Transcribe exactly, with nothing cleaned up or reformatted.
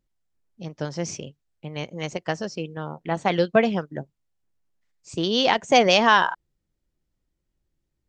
Entonces sí, en, e- en ese caso sí, no. La salud, por ejemplo, sí accedes a,